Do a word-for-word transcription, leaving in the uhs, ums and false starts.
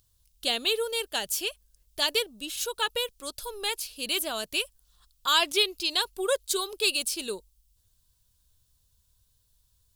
ক্যামেরুনের কাছে তাদের বিশ্বকাপের প্রথম ম্যাচ হেরে যাওয়াতে আর্জেন্টিনা পুরো চমকে গেছিল।